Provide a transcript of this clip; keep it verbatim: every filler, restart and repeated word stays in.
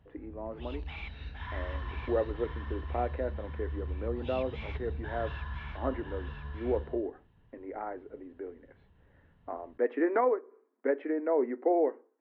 to Elon's money. And whoever's listening to this podcast, I don't care if you have a million dollars, I don't care if you have a hundred million, you are poor in the eyes of these billionaires. Um, bet you didn't know it. Bet you didn't know it. You're poor.